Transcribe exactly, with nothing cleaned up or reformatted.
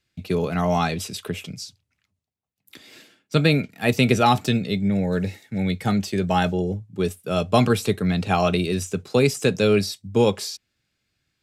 in our lives as Christians. Something I think is often ignored when we come to the Bible with uh, bumper sticker mentality is the place that those books